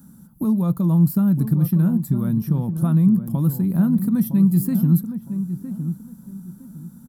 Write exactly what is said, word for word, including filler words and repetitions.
We'll work alongside the Commissioner to ensure planning, policy and commissioning decisions